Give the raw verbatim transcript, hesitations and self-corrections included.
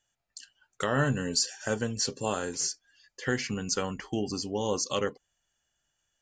Garner's Heaven supplies Terschemann's own tools as well as other parts.